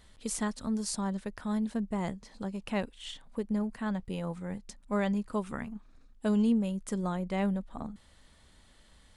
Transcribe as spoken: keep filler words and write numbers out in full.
She sat on the side of a kind of a bed, like a couch, with no canopy over it, or any covering, only made to lie down upon.